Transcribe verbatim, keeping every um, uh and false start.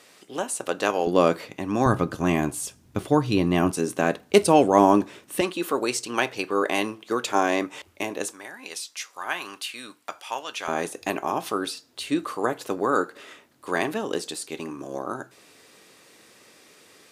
Less of a devil look and more of a glance before he announces that it's all wrong, thank you for wasting my paper and your time, and as Mary is trying to apologize and offers to correct the work, Granville is just getting more